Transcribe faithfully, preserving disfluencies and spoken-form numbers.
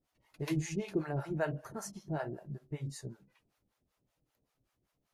Elle est jugée comme la rivale principale de Payson.